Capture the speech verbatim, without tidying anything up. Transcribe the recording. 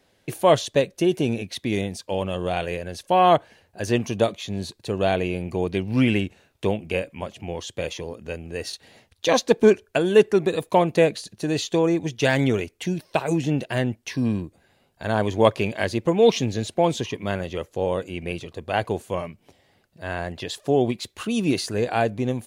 first spectating experience on a rally, and as far as introductions to rallying go, they really don't get much more special than this. Just to put a little bit of context to this story, it was January two thousand two, and I was working as a promotions and sponsorship manager for a major tobacco firm. And just four weeks previously, I'd been